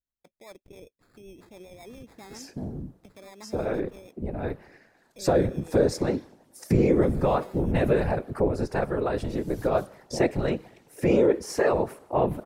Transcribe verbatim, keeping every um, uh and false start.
So, you know, so firstly, fear of God will never have, cause us to have a relationship with God. Secondly, fear itself of